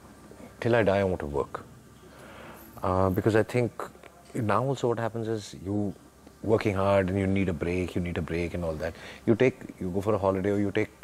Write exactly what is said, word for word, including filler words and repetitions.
till I die, I want to work. Uh, because I think now also what happens is you working hard and you need a break, you need a break and all that. You take, you go for a holiday or you take